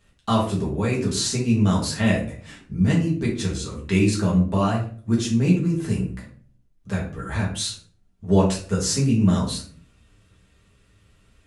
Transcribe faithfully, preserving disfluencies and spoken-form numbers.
After the Way the Singing Mouse had many pictures of days gone by, which made me think that perhaps what the Singing Mouse